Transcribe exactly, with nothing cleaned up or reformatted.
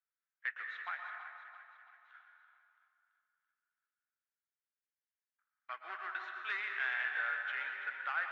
It was fine. Now go to display and uh, change the type